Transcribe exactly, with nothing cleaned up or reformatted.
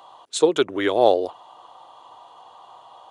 So did we all.